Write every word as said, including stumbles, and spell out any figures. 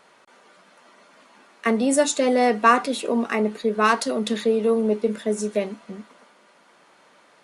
An dieser Stelle bat ich um eine private Unterredung mit dem Präsidenten.